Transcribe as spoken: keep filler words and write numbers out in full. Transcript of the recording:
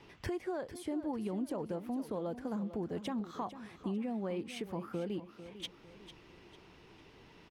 推特宣布永久地封锁了特朗普的账号，您认为是否合理？